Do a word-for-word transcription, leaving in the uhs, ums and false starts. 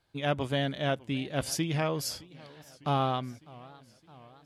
Abilvan at the F C House. Um,